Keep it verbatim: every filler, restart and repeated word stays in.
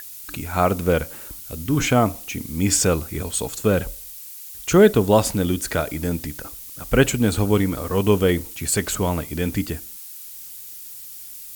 taký hardware a duša či myseľ jeho software. Čo je to vlastne ľudská identita? A prečo dnes hovoríme o rodovej či sexuálnej identite?